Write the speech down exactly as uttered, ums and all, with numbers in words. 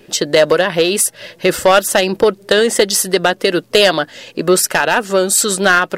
Débora Reis reforça a importância de se debater o tema e buscar avanços na aprovação.